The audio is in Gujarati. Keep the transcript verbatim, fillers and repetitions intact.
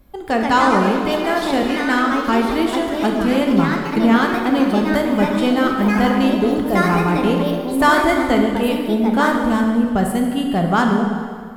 કરતાઓએ તેમના શરીરના હાઇડ્રેશન અધ્યયનમાં ધ્યાન અને વર્તન વચ્ચેના અંતરને દૂર કરવા માટે સાધન તરીકે ઓમકાર ધ્યાનની પસંદગી કરવાનું